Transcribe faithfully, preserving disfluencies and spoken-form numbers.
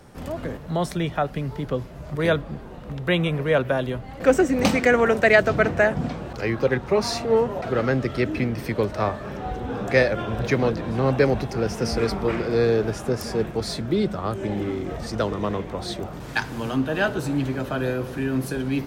Okay. Mostly helping people, real, bringing real value. Cosa significa il volontariato per te? Aiutare il prossimo, sicuramente chi è più in difficoltà, che diciamo non abbiamo tutte le stesse, respo- le stesse possibilità, quindi si dà una mano al prossimo. Eh, volontariato significa fare offrire un servizio